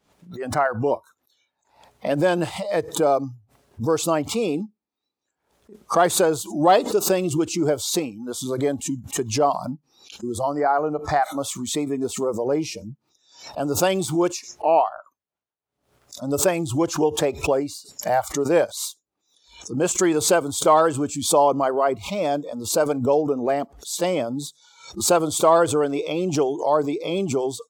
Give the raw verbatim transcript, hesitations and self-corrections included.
the entire book. And then at um, verse nineteen, Christ says, write the things which you have seen. This is again to, to John, who was on the island of Patmos receiving this revelation. And the things which are, and the things which will take place after this. The mystery of the seven stars which you saw in my right hand, and the seven golden lampstands. The seven stars are in the angel are the angels